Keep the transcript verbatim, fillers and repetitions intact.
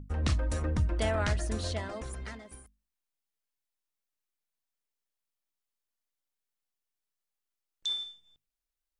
There are some shelves and a